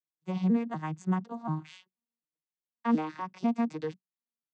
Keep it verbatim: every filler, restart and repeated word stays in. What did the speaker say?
Der Himmel bereits matt orange. Alle Raclette durch